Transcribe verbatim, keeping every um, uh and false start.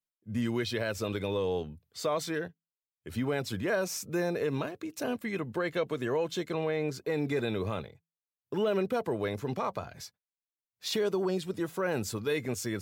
Do you wish you had something a little saucier? If you answered yes, then it might be time for you to break up with your old chicken wings and get a new honey. Lemon pepper wing from Popeyes. Share the wings with your friends so they can see it's